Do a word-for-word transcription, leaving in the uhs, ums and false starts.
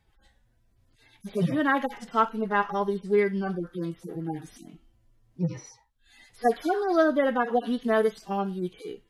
So you and I got to talking about all these weird number things that we're noticing. Yes. So tell me a little bit about what you've noticed on YouTube.